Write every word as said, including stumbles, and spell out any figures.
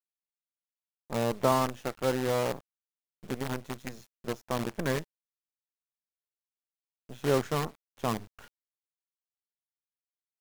दान शकर या digi hanci çiz dastandaki ne? Şevşan çank.